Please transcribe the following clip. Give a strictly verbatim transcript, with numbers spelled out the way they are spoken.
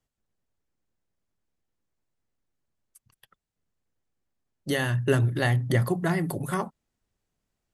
Dạ lần là dạ khúc đó em cũng khóc.